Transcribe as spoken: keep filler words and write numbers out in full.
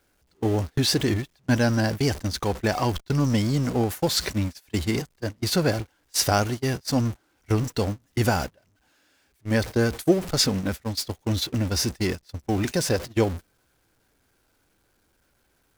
Och hur ser det ut med den vetenskapliga autonomin och forskningsfriheten i såväl Sverige som runt om i världen? Vi möter två personer från Stockholms universitet som på olika sätt jobbar